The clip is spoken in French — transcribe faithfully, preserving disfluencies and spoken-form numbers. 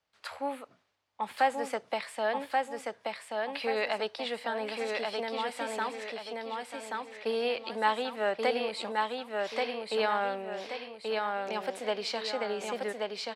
trouve en face de cette personne, en face de cette personne que, avec qui je fais un exercice qui est finalement assez simple, qui est finalement assez simple, et il m'arrive telle émotion, il m'arrive telle émotion, et, euh, et, euh, et en fait c'est d'aller chercher, d'aller essayer de d'aller chercher.